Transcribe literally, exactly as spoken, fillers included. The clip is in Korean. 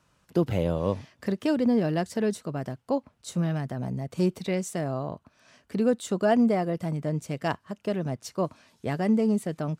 또 봬요. 그렇게 우리는 연락처를 주고받았고 주말마다 만나 데이트를 했어요. 그리고 주간 대학을 다니던 제가 학교를 마치고 야간댕이 있었던